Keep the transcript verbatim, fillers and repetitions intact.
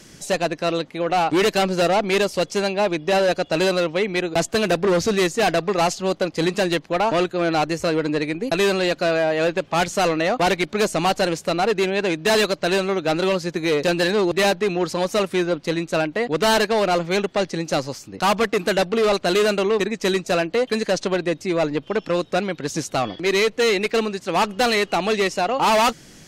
శాఖ అధికారులకి కూడా వీడియో కాన్ఫరెన్స్ ద్వారా మీరు స్వచ్ఛందంగా విద్యార్థుల యొక్క తల్లిదండ్రులపై మీరు ఖచ్చితంగా డబ్బులు వసూలు చేసి ఆ డబ్బులు రాష్ట్ర ప్రభుత్వం చెల్లించాలని చెప్పి కూడా మౌలికమైన ఆదేశాలు ఇవ్వడం జరిగింది. తల్లిదండ్రుల యొక్క ఏవైతే పాఠశాలలు ఉన్నాయో వారికి ఇప్పటికే సమాచారం ఇస్తున్నారు. దీని మీద విద్యార్థి యొక్క తల్లిదండ్రులు గందరగోళ స్థితికి చెందిన విద్యార్థి మూడు సంవత్సరాల ఫీజు చెల్లించాలంటే ఉదాహరణగా ఒక నలభై వేల రూపాయలు చెల్లించాల్సి వస్తుంది. కాబట్టి ఇంత డబ్బులు ఇవాళ తల్లిదండ్రులు తిరిగి చెల్లించాలంటే కొంచెం కష్టపడి తెచ్చి ఇవ్వాలని చెప్పి ప్రభుత్వాన్ని మేము ప్రశ్నిస్తా ఉన్నాం. మీరు అయితే ఎన్నికల ముందు ఇచ్చిన వాగ్దానాలు అయితే అమలు చేశారో ఆ వాగ్